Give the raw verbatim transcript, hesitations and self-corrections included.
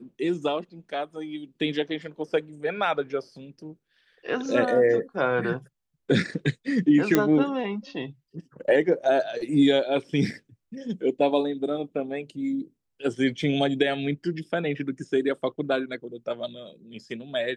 exausto em casa e tem dia que a gente não consegue ver nada de assunto. Exato, é, cara. E, exatamente. Tipo, é, e assim, eu tava lembrando também que assim, eu tinha uma ideia muito diferente do que seria a faculdade, né? Quando eu tava no, no ensino médio.